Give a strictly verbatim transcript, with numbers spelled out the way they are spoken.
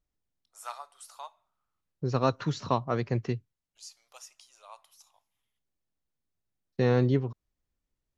Zarathustra? Zarathustra avec un T. Je sais même pas c'est qui Zarathustra. C'est un livre